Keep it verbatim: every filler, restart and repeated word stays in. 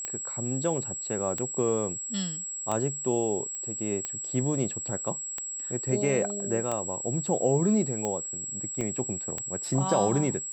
그 감정 자체가 조금 음. 아직도 되게 좀 기분이 좋달까? 되게 오. 내가 막 엄청 어른이 된 것 같은 느낌이 조금 들어. 막 진짜 어른이 아. 됐다.